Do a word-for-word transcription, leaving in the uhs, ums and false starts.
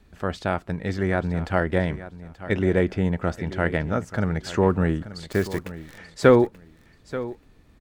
first half than Italy had in the entire game. Italy had eighteen across the entire game. That's kind of an extraordinary statistic. So, so